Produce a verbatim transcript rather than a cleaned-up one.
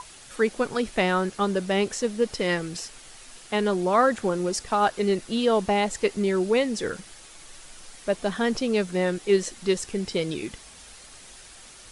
frequently found on the banks of the Thames, and a large one was caught in an eel basket near Windsor, but the hunting of them is discontinued.